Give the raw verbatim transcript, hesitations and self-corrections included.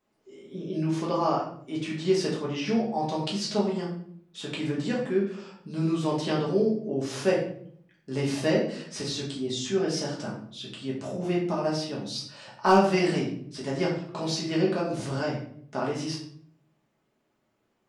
il nous faudra étudier cette religion en tant qu'historiens, ce qui veut dire que nous nous en tiendrons aux faits. Les faits, c'est ce qui est sûr et certain, ce qui est prouvé par la science, avéré, c'est-à-dire considéré comme vrai par les historiens.